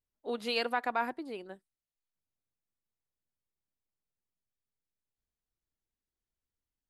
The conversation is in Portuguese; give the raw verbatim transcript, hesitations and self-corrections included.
O dinheiro vai acabar rapidinho, né?